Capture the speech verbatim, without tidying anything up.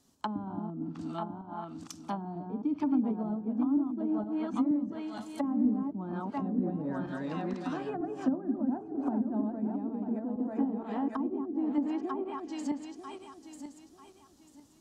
Um, um, uh, it did come from Bigelow. It honestly, there is a fabulous one out everywhere. I am so impressed with myself right now. I didn't do this. I didn't do this. I didn't do this.